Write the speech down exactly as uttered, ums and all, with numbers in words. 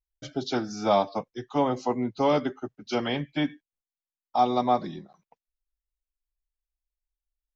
specializzato e come fornitore di equipaggiamenti alla Marina.